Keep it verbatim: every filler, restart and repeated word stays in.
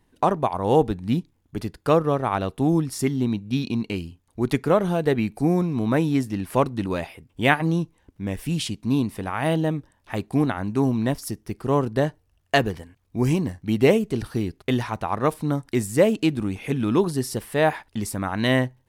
الأربع روابط دي بتتكرر على طول سلم الدي ان ايه، وتكرارها ده بيكون مميز للفرد الواحد، يعني مفيش اتنين في العالم هيكون عندهم نفس التكرار ده أبدا. وهنا بداية الخيط اللي هتعرفنا ازاي قدروا يحلوا لغز السفاح اللي سمعناه